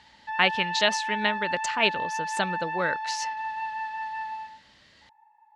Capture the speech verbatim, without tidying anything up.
I can just remember the titles of some of the works.